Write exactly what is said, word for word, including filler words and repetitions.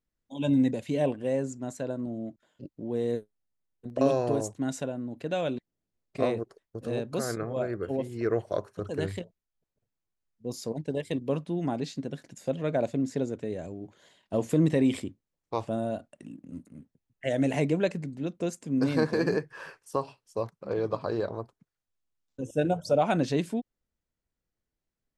أولًا إن يبقى في ألغاز مثلًا و وplot twist آه. مثلًا وكده والّا آه، حكاية؟ مت آآ متوقع بُص، إن هو هو يبقى هو ف في روح أكتر أنت كده. داخل بُص، هو أنت داخل برضه معلش أنت داخل تتفرّج على فيلم سيرة ذاتية أو أو فيلم تاريخي، ف صح. ال هيعمل هيجيب لك الplot twist منين فاهمني؟ صح، صح، أيوه ده حقيقي عامةً. بس أنا بصراحة أنا شايفه